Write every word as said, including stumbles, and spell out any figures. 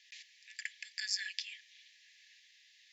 Группа казаки.